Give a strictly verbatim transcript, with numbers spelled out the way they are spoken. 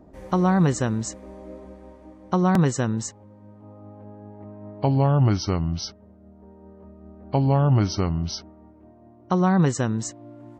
Alarmisms. Alarmisms. Alarmisms. Alarmisms. Alarmisms.